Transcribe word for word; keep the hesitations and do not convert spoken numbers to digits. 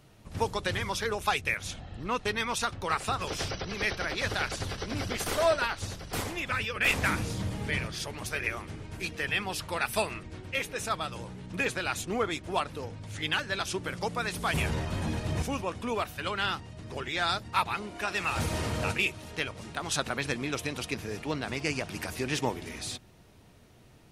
Poco tenemos Eurofighters. No tenemos acorazados, ni metralletas, ni pistolas, ni bayonetas. Pero somos de León y tenemos corazón. Este sábado, desde las nueve y cuarto, final de la Supercopa de España. Fútbol Club Barcelona, Goliat a Banca de Mar. David, te lo contamos a través del mil doscientos quince de tu onda media y aplicaciones móviles.